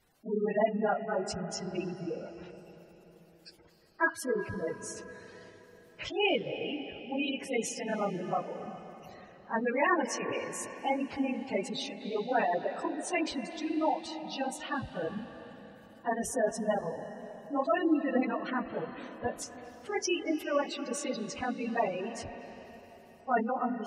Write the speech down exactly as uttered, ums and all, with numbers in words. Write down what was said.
we would end up voting to leave Europe. Absolutely convinced. Clearly, we exist in a London bubble. And the reality is, any communicator should be aware that conversations do not just happen at a certain level. Not only do they not happen, but pretty influential decisions can be made by not understanding